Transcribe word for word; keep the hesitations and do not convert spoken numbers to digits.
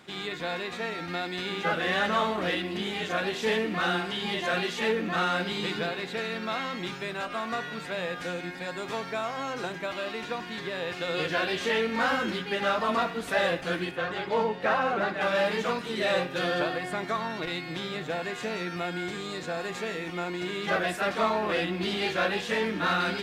J'allais chez mamie, j'avais un an et demi, j'allais chez mamie, j'allais chez mamie, et j'allais chez mamie, peinard dans ma poussette, lui faire de gros câlins car elle est gentillette. Et j'allais chez mamie, peinard dans ma poussette, lui faire des gros câlins car elle est gentillette. J'avais cinq ans et demi et j'allais chez mamie, et j'allais chez mamie, j'avais cinq ans et demi et j'allais chez mamie.